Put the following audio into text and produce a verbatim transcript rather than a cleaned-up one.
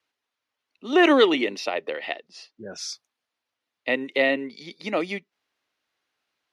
literally inside their heads. Yes. And, and, you know, you,